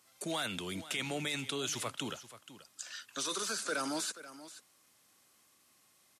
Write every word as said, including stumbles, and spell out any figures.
¿Cuándo? ¿En qué momento de su factura? Nosotros esperamos